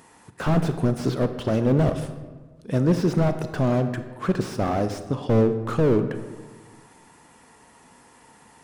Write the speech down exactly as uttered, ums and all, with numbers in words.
The consequences are plain enough, and this is not the time to criticize the whole code.